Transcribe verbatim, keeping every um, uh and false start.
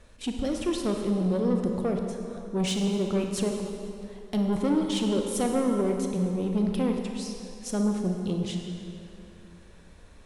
She placed herself in the middle of the court, where she made a great circle, and within it she wrote several words in Arabian characters, some of them ancient.